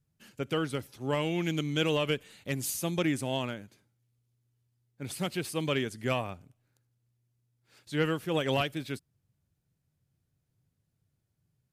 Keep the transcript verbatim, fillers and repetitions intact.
that there's a throne in the middle of it and somebody's on it. And it's not just somebody, it's God. So you ever feel like life is just